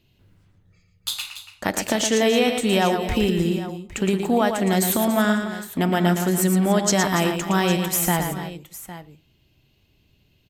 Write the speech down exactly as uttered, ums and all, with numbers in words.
Katika shule yetu ya upili tulikuwa tunasoma na mwanafunzi mmoja aitwaye Tusabe.